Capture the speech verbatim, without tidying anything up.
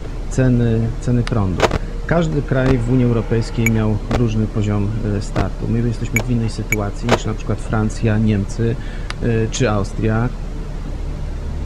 ceny, ceny prądu. Każdy kraj w Unii Europejskiej miał różny poziom startu. My jesteśmy w innej sytuacji niż na przykład Francja, Niemcy czy Austria.